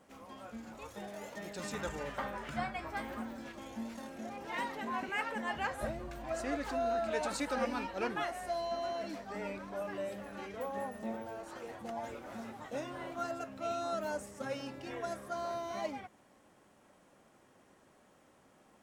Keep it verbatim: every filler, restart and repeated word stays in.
Hecho así, por normal con arroz. Sí, lechon, lechoncito normal, al horno.